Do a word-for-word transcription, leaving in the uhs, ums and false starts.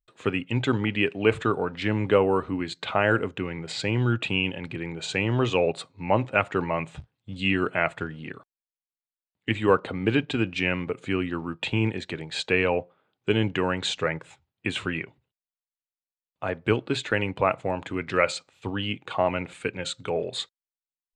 for the intermediate lifter or gym goer who is tired of doing the same routine and getting the same results month after month, year after year. If you are committed to the gym but feel your routine is getting stale, then Enduring Strength is for you. I built this training platform to address three common fitness goals: